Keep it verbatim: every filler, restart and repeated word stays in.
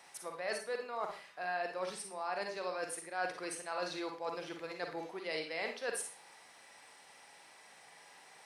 smo bezbedno. E, došli smo u Aranđelovac, grad koji se nalazi u podnožju planina Bukulja i Venčac.